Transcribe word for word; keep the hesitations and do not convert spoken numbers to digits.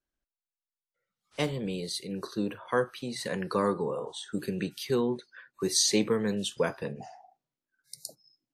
Enemies include harpies and gargoyles who can be killed with Sabreman's weapon.